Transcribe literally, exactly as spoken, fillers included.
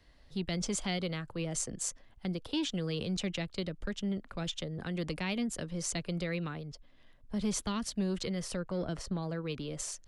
He bent his head in acquiescence, and occasionally interjected a pertinent question under the guidance of his secondary mind, but his thoughts moved in a circle of smaller radius.